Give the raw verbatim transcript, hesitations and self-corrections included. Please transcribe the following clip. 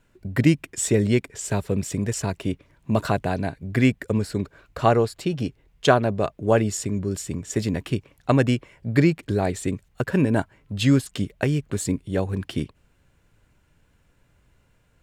Greek ꯁꯦꯜꯌꯦꯛ ꯁꯥꯐꯝꯁꯤꯡꯗ ꯁꯥꯈꯤ꯫ ꯃꯈꯥ ꯇꯥꯅ ꯒ꯭ꯔꯤꯛ ꯑꯃꯁꯨꯡ ꯈꯥꯔꯣꯁꯊꯤꯒꯤ ꯆꯥꯅꯕ ꯋꯥꯔꯤ ꯁꯤꯡꯕꯨꯜꯁꯤꯡ ꯁꯤꯖꯤꯟꯅꯈꯤ ꯑꯃꯗꯤ ꯒ꯭ꯔꯤꯛ ꯂꯥꯏꯁꯤꯡ, ꯑꯈꯟꯅꯅ ꯖꯤꯎꯁꯀꯤ ꯑꯌꯦꯛꯄꯁꯤꯡ ꯌꯥꯎꯍꯟꯈꯤ꯫